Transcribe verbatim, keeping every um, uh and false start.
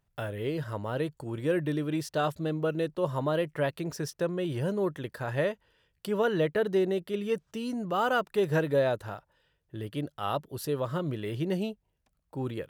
अरे, हमारे courier delivery staff member ने तो हमारे ट्रैकिंग सिस्टम में यह नोट लिखा है कि वह लेटर देने के लिए तीन बार आपके घर गया था, लेकिन आप उसे वहाँ मिले ही नहीं। कूरियर